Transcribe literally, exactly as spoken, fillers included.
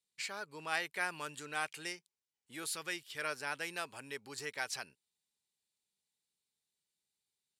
आशा गुमाएका मञ्जुनाथले यो सबै खेर जाँदैन भन्ने बुझेका छन्।